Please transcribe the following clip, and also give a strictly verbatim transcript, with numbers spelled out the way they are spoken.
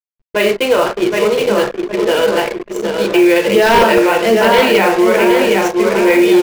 But you think about it, only in the, in the like city area that is not advanced, but then you are rural area, you are still very